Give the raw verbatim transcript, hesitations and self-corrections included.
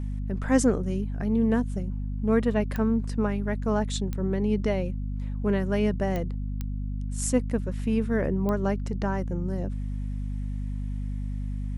and presently I knew nothing, nor did I come to my recollection for many a day, when I lay abed, sick of a fever and more like to die than live.